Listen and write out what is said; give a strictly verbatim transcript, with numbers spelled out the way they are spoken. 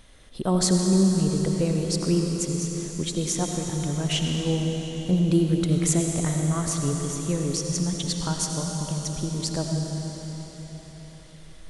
He also enumerated the various grievances which they suffered under Russian rule, and endeavored to excite the animosity of his hearers as much as possible against Peter's government.